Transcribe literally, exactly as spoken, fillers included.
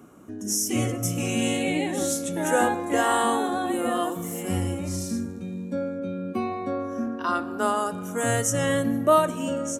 To see the tears drop down your face. I'm not present, but he's